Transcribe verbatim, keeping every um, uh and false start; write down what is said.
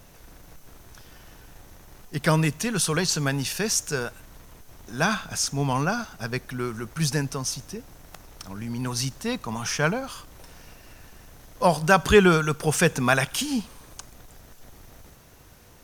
Et qu'en été, le soleil se manifeste là, à ce moment-là, avec le, le plus d'intensité, en luminosité comme en chaleur. Or, d'après le, le prophète Malachie,